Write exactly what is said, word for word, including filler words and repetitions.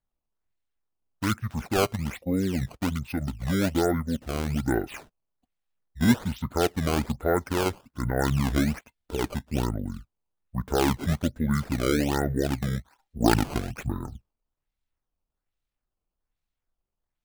Thank you for stopping the scroll and spending some of your valuable time with us. This is the Captainizer Podcast, and I'm your host, Patrick Flannelly, retired people police and all-around wannabe Renaissance man.